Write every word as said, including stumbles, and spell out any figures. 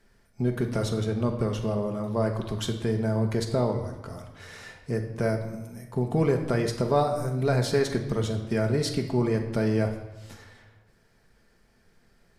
Nykytasoisen nopeusvalvonnan vaikutukset ei näy oikeastaan ollenkaan. Että kun kuljettajista va- lähes seitsemänkymmentä prosenttia on riskikuljettajia,